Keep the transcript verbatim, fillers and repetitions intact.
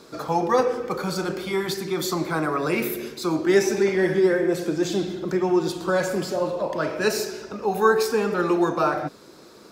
Cobra because it appears to give some kind of relief. So basically you're here in this position and people will just press themselves up like this and overextend their lower back.